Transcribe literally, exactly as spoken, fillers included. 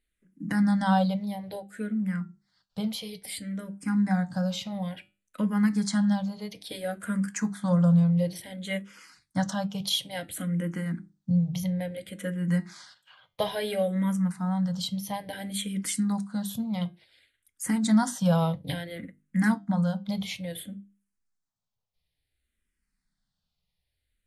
Ben hani ailemin yanında okuyorum ya. Benim şehir dışında okuyan bir arkadaşım var. O bana geçenlerde dedi ki ya kanka çok zorlanıyorum dedi. Sence yatay geçiş mi yapsam dedi. Bizim memlekete dedi. Daha iyi olmaz mı falan dedi. Şimdi sen de hani şehir dışında okuyorsun ya. Sence nasıl ya? Yani ne yapmalı? Ne düşünüyorsun?